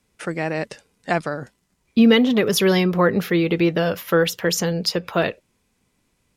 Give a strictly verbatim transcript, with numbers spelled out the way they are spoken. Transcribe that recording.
forget it ever. You mentioned it was really important for you to be the first person to put